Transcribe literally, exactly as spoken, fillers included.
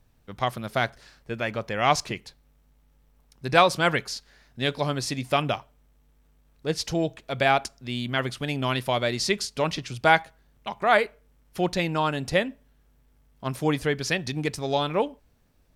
apart from the fact that they got their ass kicked. The Dallas Mavericks and the Oklahoma City Thunder. Let's talk about the Mavericks winning ninety-five eighty-six. Doncic was back. Not great. fourteen, nine, and ten on forty-three percent. Didn't get to the line at all.